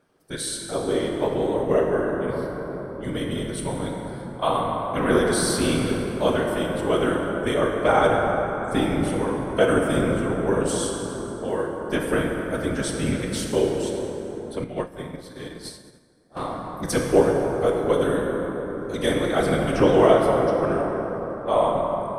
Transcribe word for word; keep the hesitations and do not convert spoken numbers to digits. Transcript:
this L A bubble or wherever you know you may be in this moment, um, and really just seeing other things, whether they are bad things or better things or worse or different. I think just being exposed to more things is um, it's important, whether again like as an individual or as an entrepreneur. Um,